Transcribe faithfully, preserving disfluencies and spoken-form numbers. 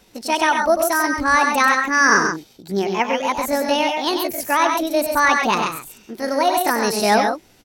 to check out books on pod dot com. You can hear every episode there and subscribe to this podcast. And for the latest on this show,